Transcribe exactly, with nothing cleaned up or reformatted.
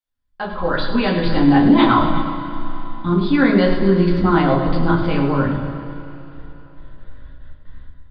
Of course, we understand that now. On hearing this, Lizzie smiled but did not say a word.